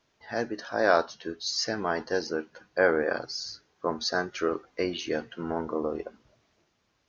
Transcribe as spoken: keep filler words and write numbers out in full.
Habit high altitude semi-desert areas from Central Asia to Mongolia.